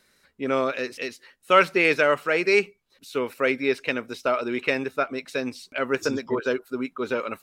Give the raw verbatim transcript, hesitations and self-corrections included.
You know, it's it's Thursday is our Friday. So Friday is kind of the start of the weekend, if that makes sense. Everything that goes out for the week goes out on a